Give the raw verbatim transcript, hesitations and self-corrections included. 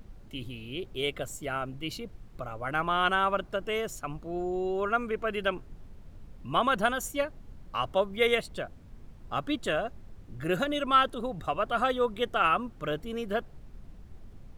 तिः एकस्यां दिशि प्रवणमाना वर्तते, सम्पूर्णं विपदिदम्, मम धनस्य अपव्ययश्च, अपि च गृहनिर्मातुः भवतः योग्यतां प्रतिनिधत्।